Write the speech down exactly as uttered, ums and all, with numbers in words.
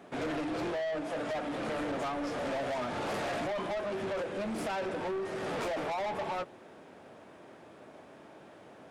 Everything too low instead of having to turn it around, which we don't want. More importantly, if you go to inside of the booth, we have all the hard